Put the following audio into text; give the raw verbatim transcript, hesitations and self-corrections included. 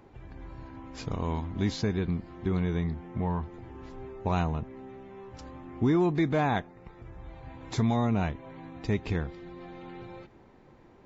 So at least they didn't do anything more violent. We will be back tomorrow night. Take care.